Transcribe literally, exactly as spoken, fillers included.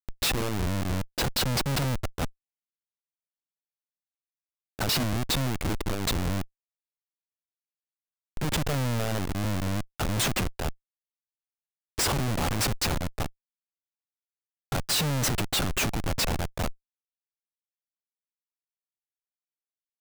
시월 연인은 차츰 성장했다. 다시 우울증에게 돌아온 저는 호주당이나 연인은 강숙했다. 서로 말을 섞지 않았다. 아침 인사조차 주고받지 않았다.